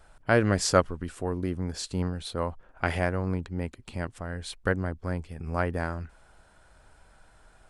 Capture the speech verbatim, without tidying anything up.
I had my supper before leaving the steamer, so I had only to make a campfire, spread my blanket, and lie down.